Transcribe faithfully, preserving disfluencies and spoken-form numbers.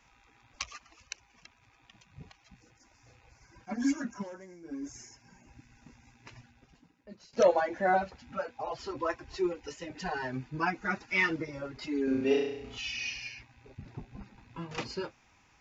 I'm just recording this. It's still Minecraft, but also Black Ops two at the same time. Minecraft and B O two, bitch. Oh, what's up?